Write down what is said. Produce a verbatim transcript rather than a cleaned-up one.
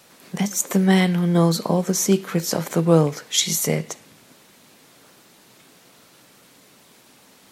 "That's the man who knows all the secrets of the world," she said.